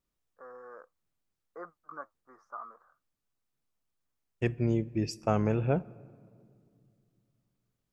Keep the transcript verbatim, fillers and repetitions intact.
آه، ابنك بيستعملها. ابني بيستعملها.